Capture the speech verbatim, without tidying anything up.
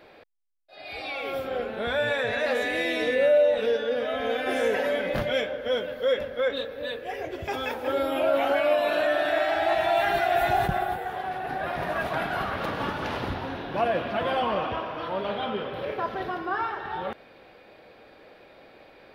Vale, saca la bola. O la cambio.